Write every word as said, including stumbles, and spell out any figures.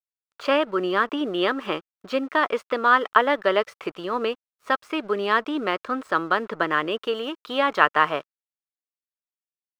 छह बुनियादी नियम हैं जिनका इस्तेमाल अलग अलग स्थितियों में सबसे बुनियादी मैथुन संबंध बनाने के लिए किया जाता है।